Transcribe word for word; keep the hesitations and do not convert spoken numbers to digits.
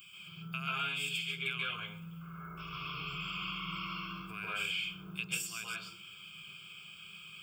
I need to get going. Flash, hit the slice.